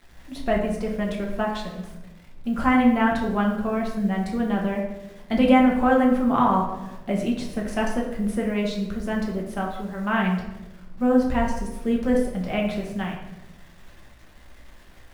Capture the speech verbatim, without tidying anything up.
just by these different reflections, inclining now to one course and then to another, and again recoiling from all, as each successive consideration presented itself to her mind, Rose passed a sleepless and anxious night.